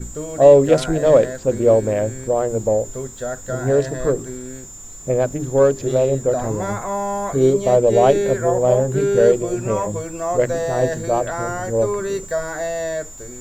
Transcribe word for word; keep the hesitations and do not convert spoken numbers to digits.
"Oh, yes, we know it," said the old man, drawing the bolt. "And here is the proof." And at these words he led in D'Artagnan, who, by the light of the lantern he carried in his hand, recognized his obstinate loyalty.